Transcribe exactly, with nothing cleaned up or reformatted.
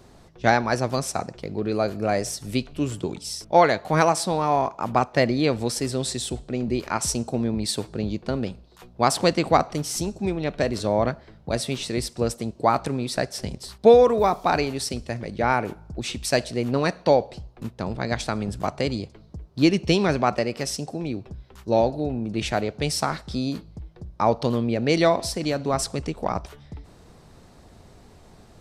Já é a mais avançada, que é Gorilla Glass Victus dois. Olha, com relação à bateria, vocês vão se surpreender assim como eu me surpreendi também. O A cinquenta e quatro tem cinco mil miliampères-hora, o S vinte e três Plus tem quatro mil e setecentos. Por o aparelho ser intermediário, o chipset dele não é top, então vai gastar menos bateria. E ele tem mais bateria que é cinco mil. Logo, me deixaria pensar que a autonomia melhor seria a do A cinquenta e quatro.